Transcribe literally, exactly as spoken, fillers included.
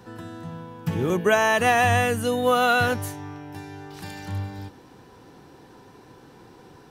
You're bright as a what?